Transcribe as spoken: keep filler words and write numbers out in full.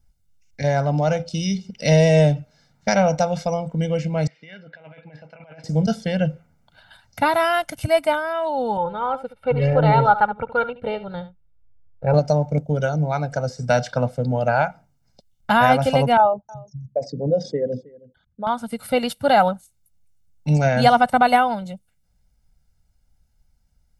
É, ela mora aqui. É... Cara, ela tava falando comigo hoje mais cedo que ela vai começar a trabalhar segunda-feira. Caraca, que legal! Nossa, eu fico feliz É, por ela. Ela tava procurando emprego, né? ela tava procurando lá naquela cidade que ela foi morar. Aí Ai, ela que falou que legal. é segunda-feira. Nossa, eu fico feliz por ela. E É. ela vai trabalhar onde?